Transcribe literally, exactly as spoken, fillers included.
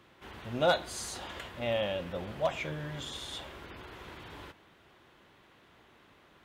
the nuts and the washers.